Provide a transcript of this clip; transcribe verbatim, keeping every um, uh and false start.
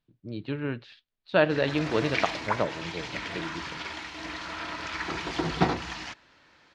你就是算是在英国那个岛上找工作，是这个意思。